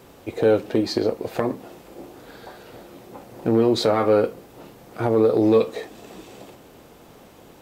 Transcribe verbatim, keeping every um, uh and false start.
your curved pieces up the front, and we'll also have a have a little look